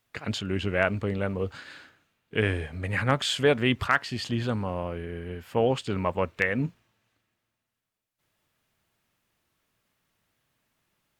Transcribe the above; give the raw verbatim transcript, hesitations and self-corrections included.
grænseløse verden på en eller anden måde. Øh, men jeg har nok svært ved i praksis ligesom at øh, forestille mig, hvordan.